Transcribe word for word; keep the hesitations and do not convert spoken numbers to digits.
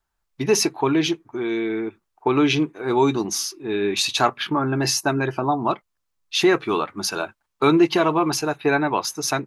Bir de se- kolaji, e, collision avoidance, e, işte çarpışma önleme sistemleri falan var. Şey yapıyorlar mesela. Öndeki araba mesela frene bastı. Sen